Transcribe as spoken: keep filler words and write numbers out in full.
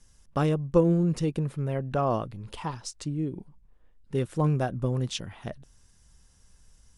by a bone taken from their dog and cast to you. They have flung that bone at your head.